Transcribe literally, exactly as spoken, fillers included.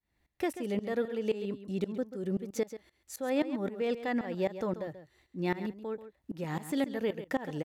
സിലിണ്ടറുകളിലെയും ഇരുമ്പ് തുരുമ്പിച്ച് സ്വയം മുറിവേൽക്കാൻ വയ്യാത്തോണ്ട് ഞാനിപ്പോൾ ഗ്യാസ് സിലിണ്ടർ എടുക്കാറില്ല.